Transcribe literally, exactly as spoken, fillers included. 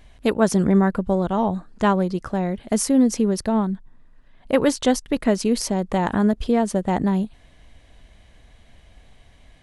"It wasn't remarkable at all," Dolly declared, as soon as he was gone. "It was just because you said that on the piazza that night."